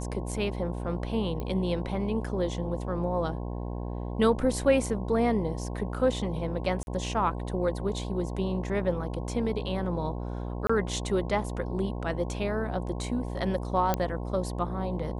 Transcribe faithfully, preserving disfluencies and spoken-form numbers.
facts could save him from pain in the impending collision with Romola. No persuasive blandness could cushion him against the shock towards which he was being driven like a timid animal, urged to a desperate leap by the terror of the tooth and the claw that are close behind it.